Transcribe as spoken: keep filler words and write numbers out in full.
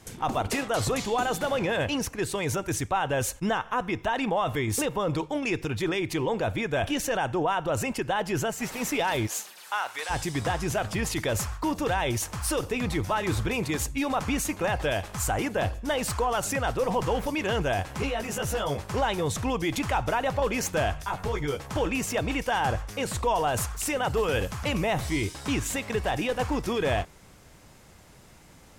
A partir das oito horas da manhã, inscrições antecipadas na Habitar Imóveis, levando um litro de leite longa-vida que será doado às entidades assistenciais. Haverá atividades artísticas, culturais, sorteio de vários brindes e uma bicicleta. Saída na Escola Senador Rodolfo Miranda. Realização Lions Clube de Cabralha Paulista. Apoio Polícia Militar, Escolas Senador, E M E F e Secretaria da Cultura.